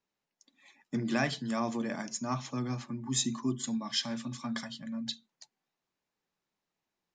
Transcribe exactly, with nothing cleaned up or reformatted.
Im gleichen Jahr wurde er als Nachfolger von Boucicaut zum Marschall von Frankreich ernannt.